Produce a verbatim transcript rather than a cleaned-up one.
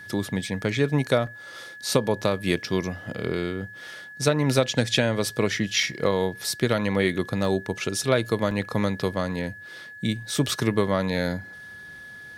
To ósmy dzień października, sobota, wieczór. Zanim zacznę, chciałem was prosić o wspieranie mojego kanału poprzez lajkowanie, komentowanie i subskrybowanie